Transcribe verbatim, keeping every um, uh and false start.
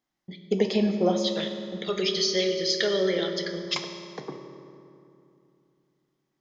He became a philosopher and published a series of scholarly articles.